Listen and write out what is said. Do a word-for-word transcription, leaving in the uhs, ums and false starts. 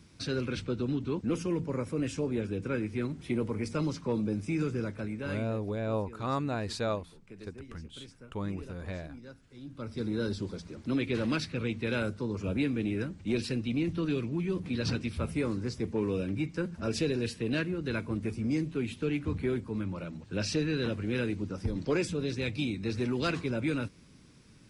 del respeto mutuo, no solo por razones obvias de tradición, sino porque estamos convencidos de la calidad. Well, well, calm thyself, said the prince, toying with her hair. E imparcialidad de su gestión. No me queda más que reiterar a todos la bienvenida y el sentimiento de orgullo y la satisfacción de este pueblo de Anguita al ser el escenario del acontecimiento histórico que hoy conmemoramos, la sede de la primera Diputación. Por eso, desde aquí, desde el lugar que la vio nacer,